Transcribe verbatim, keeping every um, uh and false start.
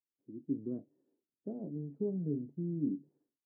ชีวิตจริงด้วยก็มีช่วงหนึ่งที่